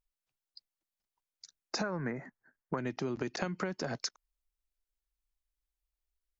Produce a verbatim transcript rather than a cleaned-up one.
Tell me when it will be temperate at